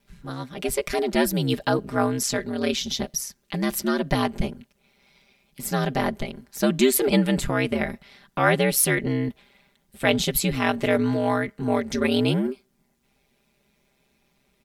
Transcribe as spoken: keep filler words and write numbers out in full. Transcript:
well, I guess it kind of does mean you've outgrown certain relationships. And that's not a bad thing. It's not a bad thing. So do some inventory there. Are there certain friendships you have that are more, more draining?